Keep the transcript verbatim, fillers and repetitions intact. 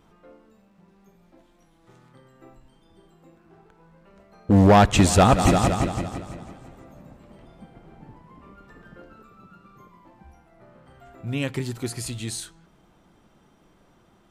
WhatsApp, nem acredito que eu esqueci disso.